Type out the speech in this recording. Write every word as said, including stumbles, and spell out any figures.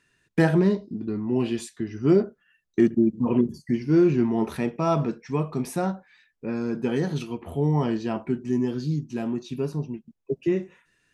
permet de manger ce que je veux et de dormir ce que je veux, je ne m'entraîne pas, bah, tu vois, comme ça, euh, derrière, je reprends, euh, j'ai un peu de l'énergie, de la motivation. Je me dis, OK,